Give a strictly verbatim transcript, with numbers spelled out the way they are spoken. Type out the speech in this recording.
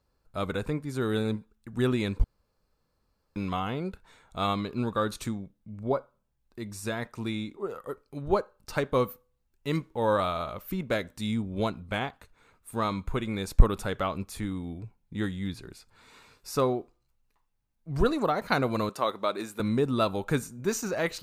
of it. I think these are really, really important in mind um, in regards to what exactly, or what type of imp or uh, feedback do you want back from putting this prototype out into your users. So really what I kind of want to talk about is the mid-level, because this is actually